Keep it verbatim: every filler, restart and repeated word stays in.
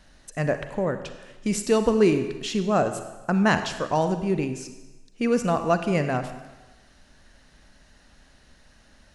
and at court, he still believed she was a match for all the beauties. He was not lucky enough